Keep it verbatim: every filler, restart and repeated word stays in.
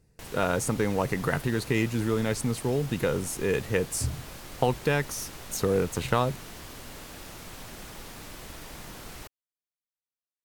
uh, something like a Grafdigger's Cage is really nice in this role because it hits Hulk decks. Sorry, that's a shot.